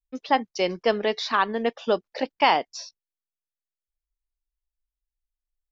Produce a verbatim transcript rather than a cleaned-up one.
plentyn gymryd rhan yn y clwb criced.